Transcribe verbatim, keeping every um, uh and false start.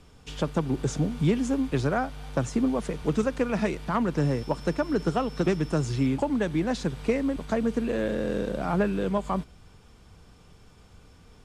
شطب له اسمه يلزم إجراء ترسيم الوفاة. وتذكر الهيئة عملت الهيئة وقت كملت غلق باب التسجيل قمنا بنشر كامل قائمة على الموقع